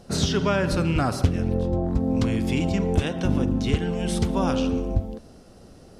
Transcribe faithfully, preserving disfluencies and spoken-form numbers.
сшибаются насмерть. Мы видим это в отдельную скважину.